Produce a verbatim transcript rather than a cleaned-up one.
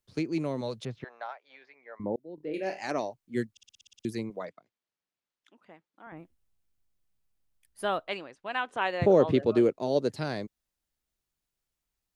Completely normal, just you're not using your mobile data at all. You're using Wi-Fi. Okay, all right. So, anyways, went outside and I Poor called it, people do like it all the time.